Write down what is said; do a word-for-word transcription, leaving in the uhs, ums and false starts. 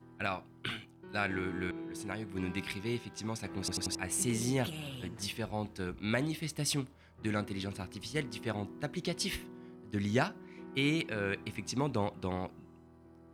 Alors, là, le, le, le scénario que vous nous décrivez, effectivement, ça consiste à saisir différentes manifestations de l'intelligence artificielle, différents applicatifs de l'I A, et euh, effectivement, dans, dans,